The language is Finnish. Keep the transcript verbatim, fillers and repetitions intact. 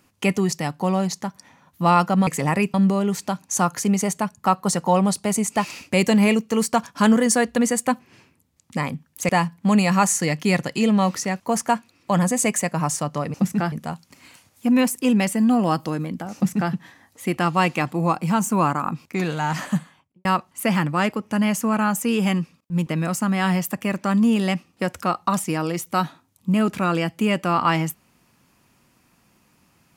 ketuista ja koloista, vaakamaksi läritamboilusta, saksimisesta, kakkos- ja kolmospesistä, peiton heiluttelusta, hanurin soittamisesta. Näin. Sekä monia hassuja kiertoilmauksia, koska onhan se seksi aika hassua toimintaa. Ja myös ilmeisen noloa toimintaa, koska siitä on vaikea puhua ihan suoraan. Kyllä. Ja sehän vaikuttanee suoraan siihen, miten me osaamme aiheesta kertoa niille, jotka asiallista, neutraalia tietoa aiheesta